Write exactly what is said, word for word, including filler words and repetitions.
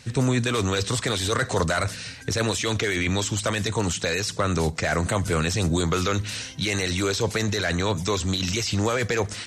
Muy de los nuestros, que nos hizo recordar esa emoción que vivimos justamente con ustedes cuando quedaron campeones en Wimbledon y en el U S Open del año dos mil diecinueve. Pero